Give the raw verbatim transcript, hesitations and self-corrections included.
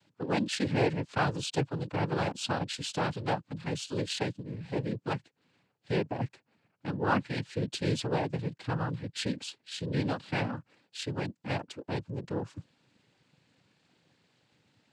But when she heard her father's step on the gravel outside, she started up and hastily shaking her heavy black hair back and wiping a few tears away that had come on her cheeks. She knew not how. She went out to open the door for